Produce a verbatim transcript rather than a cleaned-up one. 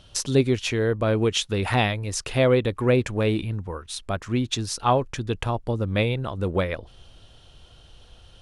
The ligature by which they hang is carried a great way inwards, but reaches out to the top of the mane of the whale.